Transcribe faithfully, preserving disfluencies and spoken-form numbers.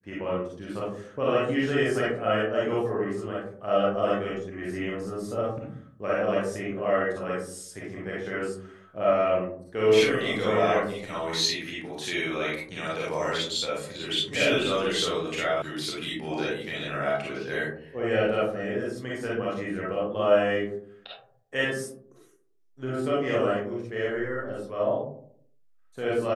people out to do stuff. But like usually it's like I, I go for a reason. Like I, I like going to the museums and stuff. Like I like seeing art, I like taking pictures. Um, go. Sure, you go out and you can always see people too, like you know at the bars and stuff. Because there's I'm yeah. sure there's other solo travel groups of people that you can interact with there. Well, yeah, definitely. It makes it much easier. But like, it's there's gonna be a language barrier as well. So it's like.